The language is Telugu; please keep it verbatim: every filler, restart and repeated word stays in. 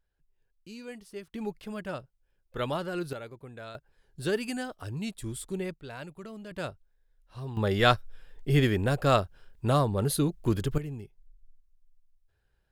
ఈవెంట్ సేఫ్టీ ముఖ్యమట, ప్రమాదాలు జరగకుండా, జరిగినా అన్నీ చూసుకునే ప్లాన్ కూడా ఉందట. హమ్మయ్య! ఇది విన్నాక నా మనసు కుదుటపడింది.